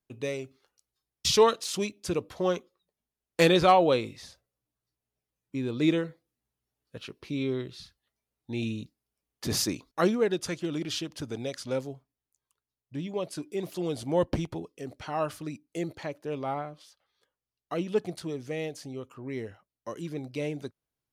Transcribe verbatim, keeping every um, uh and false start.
today. Short, sweet, to the point. And as always, be the leader that your peers need to see. Are you ready to take your leadership to the next level? Do you want to influence more people and powerfully impact their lives? Are you looking to advance in your career or even gain the